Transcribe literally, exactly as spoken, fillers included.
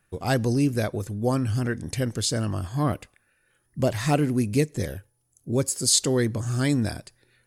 I believe that with one hundred ten percent of my heart. But how did we get there? What's the story behind that?